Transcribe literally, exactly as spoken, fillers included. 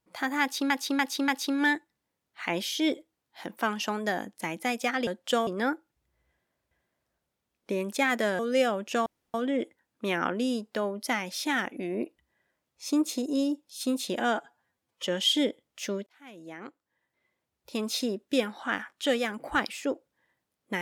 踏踏青嘛青嘛青嘛青吗？还是很放松的宅在家里的周里呢？连假的周六周日，苗栗都在下雨。星期一、星期二则是出太阳。天气变化这样快速，